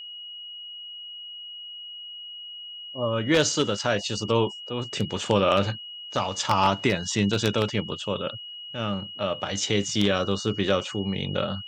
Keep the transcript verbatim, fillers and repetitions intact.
呃，粤式的菜其实都都挺不错的，而且早茶、点心这些都挺不错的，像呃白切鸡啊，都是比较出名的。